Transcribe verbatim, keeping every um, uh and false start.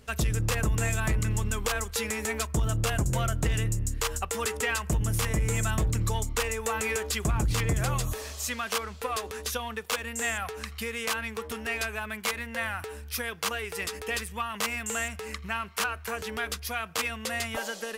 같이 그때도 내가 있는 곳 늘 외롭지 네 생각보다 better what I did it I put it down for my city 희망 없던 고배리 왕이었지 확실히 ho See my Jordan four so undefeated now 길이 아닌 곳도 내가 가면 get it now Trailblazing that is why I'm here man 남 탓하지 말고 try to be a man 여자들이